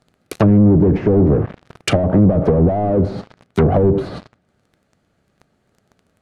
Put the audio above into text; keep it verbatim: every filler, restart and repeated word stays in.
playing with their children, talking about their lives, their hopes,